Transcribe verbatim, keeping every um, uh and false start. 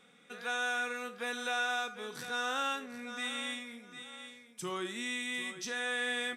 غرق لبخندی تویی که